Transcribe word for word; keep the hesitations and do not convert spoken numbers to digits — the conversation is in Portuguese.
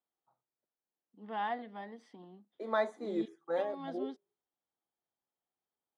Vale, vale sim. E mais que E isso, tem né? umas músicas.